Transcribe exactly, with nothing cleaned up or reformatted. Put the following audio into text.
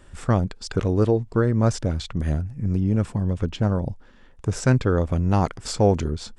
front stood a little gray-mustached man in the uniform of a general, the center of a knot of soldiers.